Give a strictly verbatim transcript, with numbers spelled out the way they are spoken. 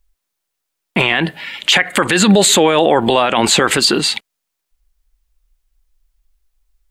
And check for visible soil or blood on surfaces.